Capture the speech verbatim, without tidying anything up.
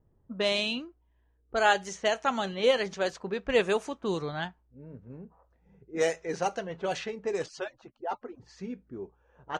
bem para, de certa maneira, a gente vai descobrir, prever o futuro, né? Uhum. É, exatamente. Eu achei interessante que, a princípio, a